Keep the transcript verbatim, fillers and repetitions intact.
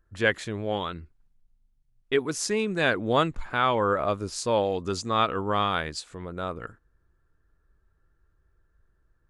Objection one. It would seem that one power of the soul does not arise from another.